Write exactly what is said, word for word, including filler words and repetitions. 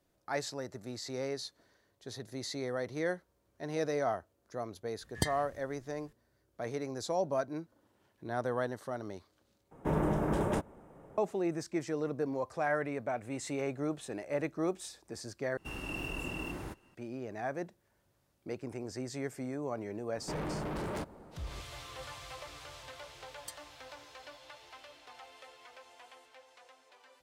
isolate the V C As. Just hit V C A right here, and here they are. Drums, bass, guitar, everything, by hitting this all button, and now they're right in front of me. Hopefully this gives you a little bit more clarity about V C A groups and edit groups. This is Gary, P E and Avid, making things easier for you on your new S six.